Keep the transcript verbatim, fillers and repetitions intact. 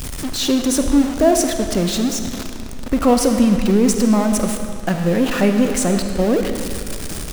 She disapproved their expectations because of the imperious demands of a very highly excited boy?